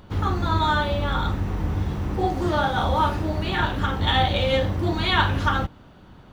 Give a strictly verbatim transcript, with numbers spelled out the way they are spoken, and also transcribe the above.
ทำอะไรอ่ะกูเบื่อแล้วอ่ะกูไม่อยากทำ แอร์ เอ กูไม่อยากทำ